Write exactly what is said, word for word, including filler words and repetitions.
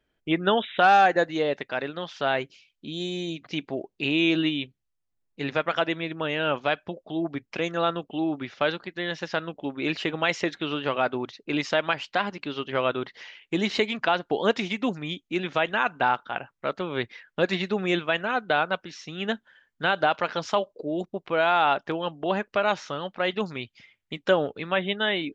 Ele não sai da dieta, cara, ele não sai. E, tipo, ele ele vai pra academia de manhã, vai pro clube, treina lá no clube, faz o que tem necessário no clube. Ele chega mais cedo que os outros jogadores, ele sai mais tarde que os outros jogadores. Ele chega em casa, pô, antes de dormir, ele vai nadar, cara, pra tu ver. Antes de dormir, ele vai nadar na piscina, nadar pra cansar o corpo, pra ter uma boa recuperação, pra ir dormir. Então, imagina aí.